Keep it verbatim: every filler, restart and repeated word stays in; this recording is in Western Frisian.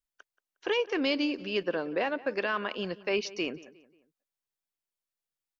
Freedtemiddei wie der in wennenprogramma yn 'e feestinte.